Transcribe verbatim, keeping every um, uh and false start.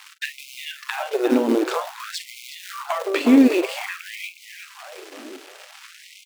after the Norman Conquest, our period